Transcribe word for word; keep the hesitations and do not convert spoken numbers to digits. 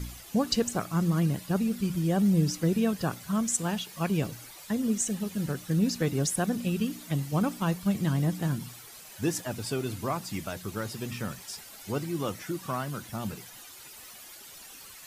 More tips are online at w b b m news radio dot com slash audio. I'm Lisa Hilgenberg for News Radio seven eighty and one oh five point nine F M. This episode is brought to you by Progressive Insurance. Whether you love true crime or comedy,